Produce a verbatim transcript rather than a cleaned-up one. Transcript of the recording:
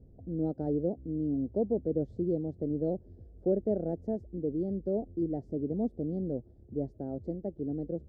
no ha caído ni un copo, pero sí hemos tenido fuertes rachas de viento y las seguiremos teniendo de hasta ochenta kilómetros